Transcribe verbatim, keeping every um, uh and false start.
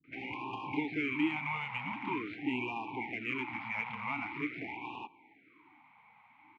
doce del día, nueve minutos, y la Compañía de Electricidad de Tonalá, la C E X A,